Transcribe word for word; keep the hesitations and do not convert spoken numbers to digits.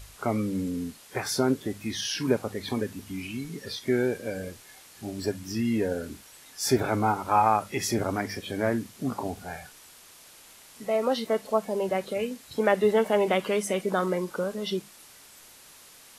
comme personne qui a été sous la protection de la T P J, est-ce que euh, vous vous êtes dit euh, c'est vraiment rare et c'est vraiment exceptionnel, ou le contraire? Ben moi j'ai fait trois familles d'accueil, puis ma deuxième famille d'accueil ça a été dans le même cas. Là. J'ai